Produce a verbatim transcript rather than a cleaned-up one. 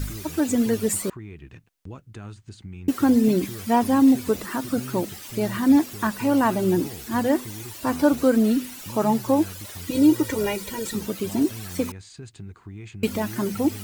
हाफोरजों लोगोसे तिखननि राजा मुकुट हाफोरखौ देरहानो आखायाव लादोंमोन आरो पाथरगढ़नि खरंखौ बिनि बुथुमनाय धोन सम्पतिजों बिटा खानखौ